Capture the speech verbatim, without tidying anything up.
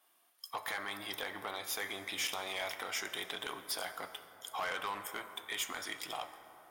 A kemény hidegben egy szegény kislány járta a sötétedő utcákat, hajadon főtt és mezítláb.